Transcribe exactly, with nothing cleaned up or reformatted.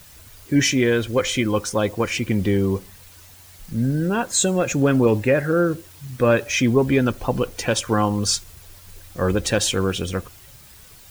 who she is, what she looks like, what she can do. Not so much when we'll get her, but she will be in the public test realms, or the test servers as they're